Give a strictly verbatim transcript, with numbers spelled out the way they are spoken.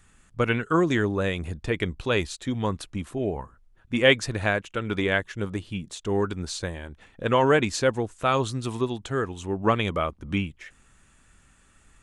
But an earlier laying had taken place two months before. The eggs had hatched under the action of the heat stored in the sand, and already several thousands of little turtles were running about the beach.